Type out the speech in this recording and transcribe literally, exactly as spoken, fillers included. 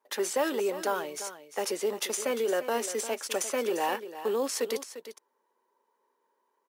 Trizolium dyes, that is intracellular versus extracellular, will also determine